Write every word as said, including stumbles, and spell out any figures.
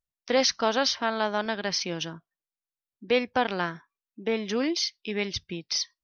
Tres coses fan la dona graciosa: bell parlar, bells ulls i bells pits.